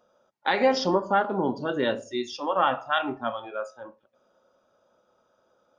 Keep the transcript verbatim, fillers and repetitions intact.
اگر شما فرد ممتازی هستید، شما راحت‌تر می‌توانید از هم